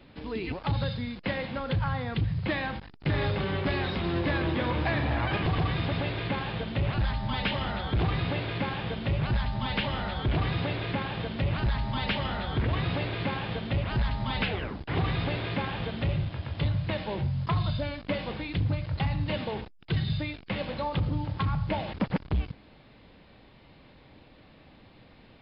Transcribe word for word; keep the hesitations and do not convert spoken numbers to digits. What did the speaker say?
Please. Well, other D Js know that I am Sam, Sam, Sam, Sam, yo, and